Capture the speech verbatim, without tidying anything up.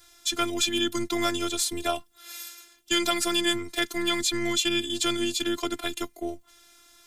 시간 오십일 분 동안 이어졌습니다. 윤 당선인은 대통령 집무실 이전 의지를 거듭 밝혔고